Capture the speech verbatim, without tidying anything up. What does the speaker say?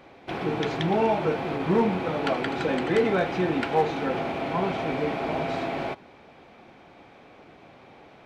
With the small, but room, uh, well, we'll say radioactivity pulses are monstrous big pulse.